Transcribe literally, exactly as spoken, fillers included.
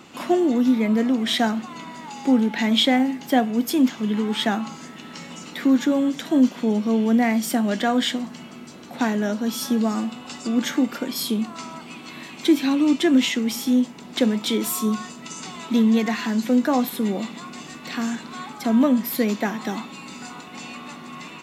空无一人的路上，步履蹒跚在无尽头的路上，途中痛苦和无奈向我招手，快乐和希望无处可寻。这条路这么熟悉，这么窒息，凛冽的寒风告诉我，它叫梦碎大道。